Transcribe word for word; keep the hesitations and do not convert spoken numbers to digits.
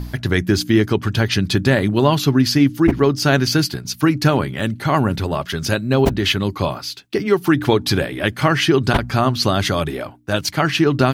Activate this vehicle protection today. Will also receive free roadside assistance, free towing, and car rental options at no additional cost. Get your free quote today at carshield dot com slash audio. That's carshield dot com.